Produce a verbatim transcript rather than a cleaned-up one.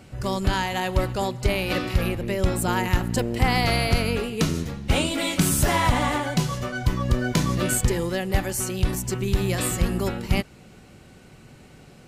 All night I work all day to pay the bills I have to pay. Ain't it sad? And still there never seems to be a single penny.